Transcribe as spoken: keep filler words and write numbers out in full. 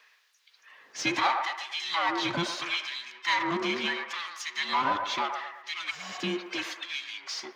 Si tratta di villaggi costruiti all'interno dei rientranze della roccia denominati Cliff Dwellings.